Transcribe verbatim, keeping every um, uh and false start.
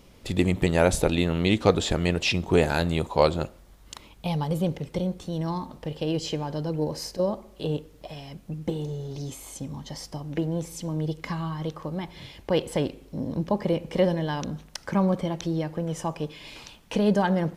ti devi impegnare a star lì, non mi ricordo se almeno cinque anni o cosa. Eh, ma ad esempio il Trentino, perché io ci vado ad agosto e è bellissimo, cioè sto benissimo, mi ricarico, me. Poi sai, un po' cre- credo nella cromoterapia, quindi so che credo almeno